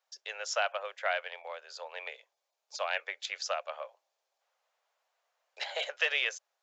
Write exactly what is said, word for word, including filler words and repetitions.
in the Slapaho tribe anymore. There's only me. So I'm Big Chief Slapaho. Anthony is